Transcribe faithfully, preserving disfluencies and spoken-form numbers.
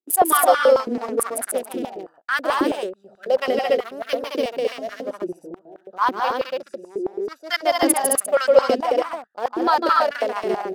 ಕೆಲಸ ಮಾಡೋದು ಅನ್ನೋ ಒಂದು ಸಮಸ್ಯೆ ಇಲ್ಲ. ಆದ್ರೆ ಹೊಳೆಗಳಲ್ಲಿ ಸುಸ್ತಿರದೆ ನೆಲೆಸ್ಕೊಳ್ಳೋದು ಅಂದ್ರೆ ಅದು ಮಾತ್ರ